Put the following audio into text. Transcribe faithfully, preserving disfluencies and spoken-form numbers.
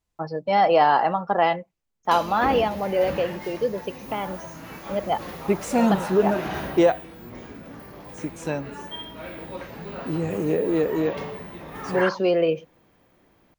Maksudnya ya emang keren. Sama yang modelnya kayak gitu itu The Sixth Sense. Ingat nggak? Sixth Sense, bener. Iya. Sixth Sense. Iya, iya, iya, iya. Bruce Willis.